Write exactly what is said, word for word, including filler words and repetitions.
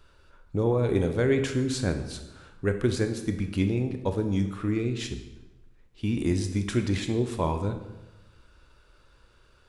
Noah, in a very true sense, represents the beginning of a new creation. He is the traditional father